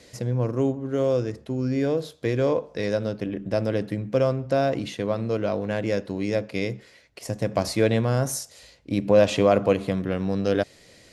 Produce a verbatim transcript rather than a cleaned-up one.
ese mismo rubro de estudios, pero eh, dándote- dándole tu impronta y llevándolo a un área de tu vida que quizás te apasione más y puedas llevar, por ejemplo, el mundo de la